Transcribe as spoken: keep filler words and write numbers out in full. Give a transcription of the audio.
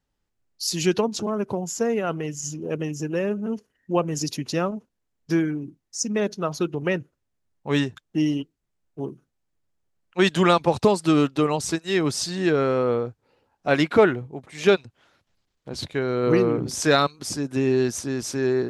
Si je donne souvent le conseil à mes, à mes élèves ou à mes étudiants de s'y mettre dans ce domaine. Oui. Et oui, Oui, d'où l'importance de, de l'enseigner aussi euh, à l'école, aux plus jeunes. Parce oui, que oui, c'est un, c'est des, c'est, c'est,